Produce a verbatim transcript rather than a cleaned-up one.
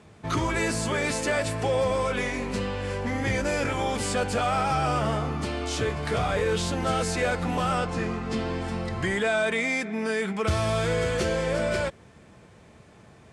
Кулі свистять в полі, міни рвуться там. Чекаєш нас, як мати, біля рідних брам.